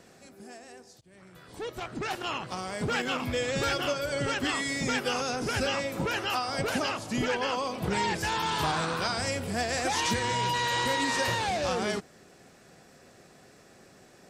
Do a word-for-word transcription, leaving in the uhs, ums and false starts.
Pray now. I pray will now. never pray be pray the pray same. Pray now. I trust your grace. My life has changed. Can you say, I